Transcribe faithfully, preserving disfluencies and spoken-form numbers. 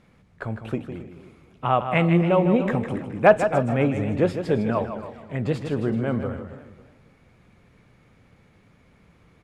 completely. Uh, and you know me completely. That's amazing just to know and just to remember